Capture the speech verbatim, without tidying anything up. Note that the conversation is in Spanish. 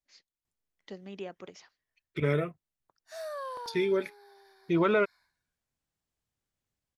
Entonces me iría por esa. Claro. Sí, igual. Igual la